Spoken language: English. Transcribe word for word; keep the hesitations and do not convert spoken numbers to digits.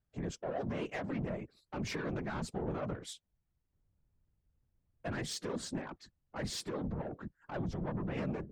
He is all day, every day. I'm sharing the gospel with others. And I still snapped. I still broke. I was a rubber band that